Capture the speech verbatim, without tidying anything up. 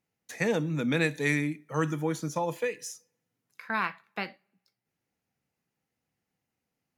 him the minute they heard the voice and saw the face. Correct. But